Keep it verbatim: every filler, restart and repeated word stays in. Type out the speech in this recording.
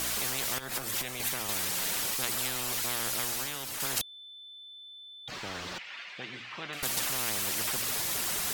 in the art of Jimmy Fallon, that you are a real person, that you've put in the time, that you're